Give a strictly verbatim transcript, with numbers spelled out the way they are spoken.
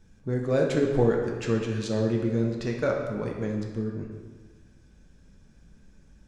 We are glad to report that Georgia has already begun to take up the white man's burden.